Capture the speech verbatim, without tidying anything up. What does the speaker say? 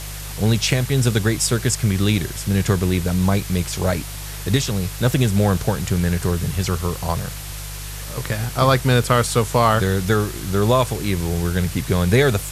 Only champions of the Great Circus can be leaders. Minotaur believed that might makes right. Additionally, nothing is more important to a Minotaur than his or her honor. Okay, I like Minotaurs so far. They're they're they're lawful evil. We're going to keep going. They are the